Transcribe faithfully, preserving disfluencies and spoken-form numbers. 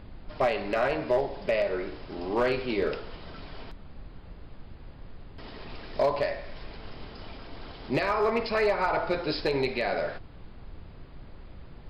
by a nine volt battery right here. Okay. Now let me tell you how to put this thing together.